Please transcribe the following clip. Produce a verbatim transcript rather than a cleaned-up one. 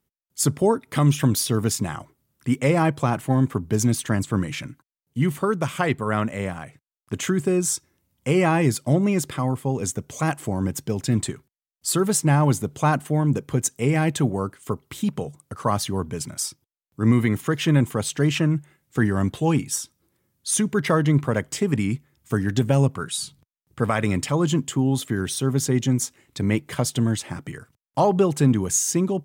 Support comes from ServiceNow, the A I platform for business transformation. You've heard the hype around A I. The truth is, A I is only as powerful as the platform it's built into. ServiceNow is the platform that puts A I to work for people across your business, removing friction and frustration for your employees, supercharging productivity for your developers, providing intelligent tools for your service agents to make customers happier, all built into a single